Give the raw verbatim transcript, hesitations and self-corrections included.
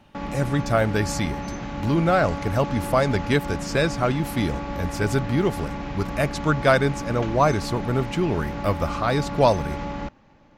every time they see it. Blue Nile can help you find the gift that says how you feel and says it beautifully, with expert guidance and a wide assortment of jewelry of the highest quality.